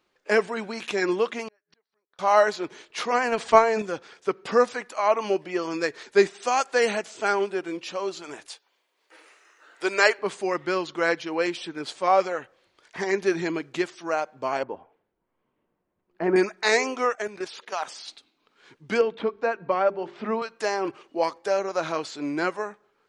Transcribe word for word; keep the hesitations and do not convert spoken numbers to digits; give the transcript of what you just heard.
every weekend looking at different cars and trying to find the, the perfect automobile, and they, they thought they had found it and chosen it. The night before Bill's graduation, his father handed him a gift-wrapped Bible. And in anger and disgust, Bill took that Bible, threw it down, walked out of the house, and never